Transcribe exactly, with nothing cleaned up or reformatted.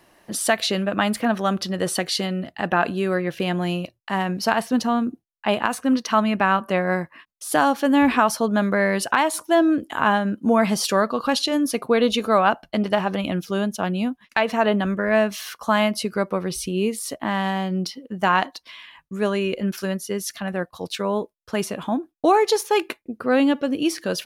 section, but mine's kind of lumped into this section about you or your family. Um, so I ask them to tell them, I ask them to tell me about their self and their household members. I ask them um, more historical questions, like where did you grow up and did that have any influence on you? I've had a number of clients who grew up overseas, and that really influences kind of their cultural place at home, or just like growing up on the East Coast.